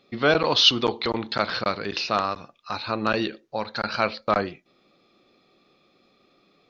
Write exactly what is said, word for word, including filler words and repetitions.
Nifer o swyddogion carchar eu lladd a rhannau o'r carchardai.